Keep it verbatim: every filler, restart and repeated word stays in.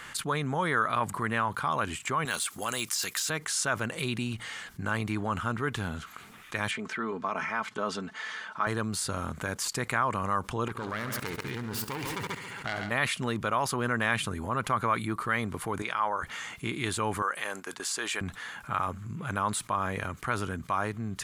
Wayne Moyer of Grinnell College. Join us, one eight six six, seven eight zero, nine one zero zero. Uh, dashing through about a half dozen items uh, that stick out on our political landscape in the state, uh, nationally, but also internationally. We want to talk about Ukraine before the hour is over and the decision uh, announced by uh, President Biden